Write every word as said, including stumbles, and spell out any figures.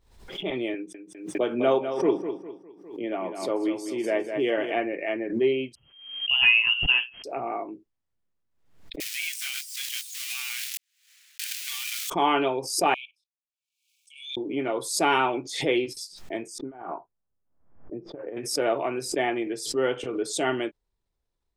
opinions, but no proof. You know, so we see that here, and it, and it leads. Um, carnal sight, you know, sound, taste, and smell, instead of understanding the spiritual discernment